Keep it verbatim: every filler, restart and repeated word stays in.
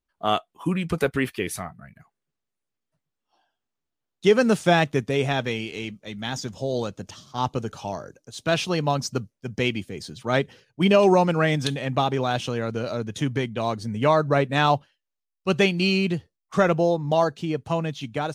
Uh, who do you put that briefcase on right now? Given the fact that they have a, a, a massive hole at the top of the card, especially amongst the, the baby faces, right? We know Roman Reigns and, and Bobby Lashley are the, are the two big dogs in the yard right now, but they need credible marquee opponents. You got to